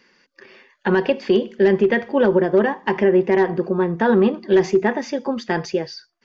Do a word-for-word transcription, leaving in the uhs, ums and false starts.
Amb aquest fi, l'entitat col·laboradora acreditarà documentalment les citades circumstàncies.